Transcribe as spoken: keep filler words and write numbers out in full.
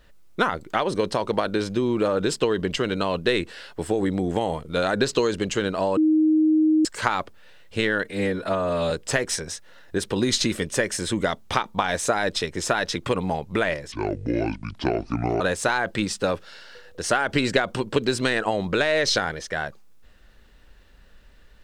Nah, I was going to talk about this dude. Uh, this story been trending all day before we move on. The, this story's been trending all day. Cop here in uh, Texas, this police chief in Texas who got popped by a side chick. His side chick put him on blast. Y'all boys be talking all that side piece stuff. The side piece got put, put this man on blast, Shiny Scott.